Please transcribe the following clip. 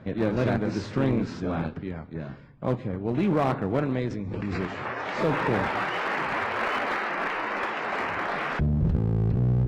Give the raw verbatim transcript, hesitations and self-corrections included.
It yeah, letting the strings slap. Yeah. Yeah. Okay. Well, Lee Rocker, what an amazing musician. So cool.